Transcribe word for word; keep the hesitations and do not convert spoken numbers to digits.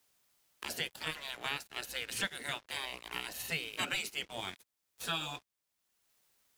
I say Kanye West, I say the Sugar Hill Gang, and I say the Beastie Boys. So,